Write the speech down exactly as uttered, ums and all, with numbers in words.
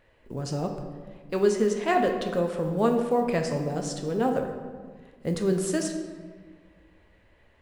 was up, it was his habit to go from one forecastle mess to another, and to insist